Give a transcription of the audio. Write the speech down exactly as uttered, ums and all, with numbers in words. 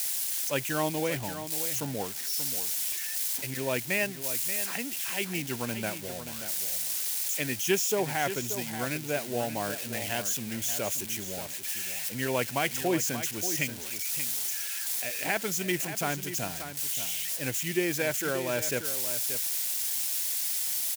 Like you're on the way like home, on the way from work, from work, and you're like, man, you're like, man, I, I need to run in that Walmart. And it just so happens just so that you run into that Walmart that and they have some new stuff that you want. And you're like, my toy sense was tingling. It happens to me from time to time. And a few days after our last episode,